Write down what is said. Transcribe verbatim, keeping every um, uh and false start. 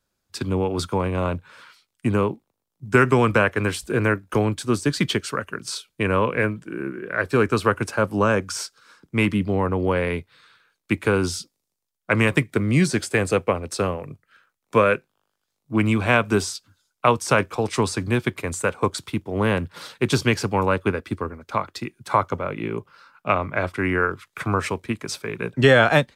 to know what was going on. You know, they're going back and they're and they're going to those Dixie Chicks records. You know, and I feel like those records have legs, maybe more in a way, because I mean I think the music stands up on its own, but when you have this outside cultural significance that hooks people in, it just makes it more likely that people are going to talk to you, talk about you um, after your commercial peak has faded. Yeah, and